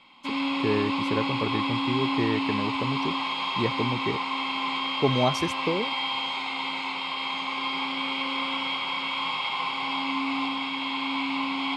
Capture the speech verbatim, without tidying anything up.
que quisiera compartir contigo que, que me gusta mucho. Y es como que, como haces todo,